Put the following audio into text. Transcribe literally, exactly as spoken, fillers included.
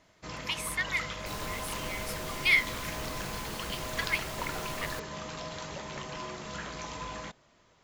Vissa människor ser så unga ut och inte har gjort något.